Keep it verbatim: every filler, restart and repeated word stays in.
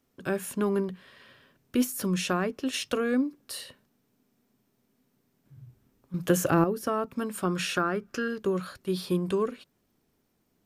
Öffnungen bis zum Scheitel strömt und das Ausatmen vom Scheitel durch dich hindurch